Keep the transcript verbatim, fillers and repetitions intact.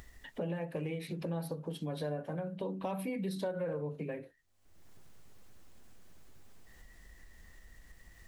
तला कलेश इतना सब कुछ मचा रहता है ना, तो काफी डिस्टर्ब है लोगों की लाइफ।